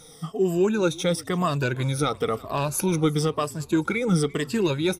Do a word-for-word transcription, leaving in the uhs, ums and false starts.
Уволилась часть команды организаторов, а Служба безопасности Украины запретила въезд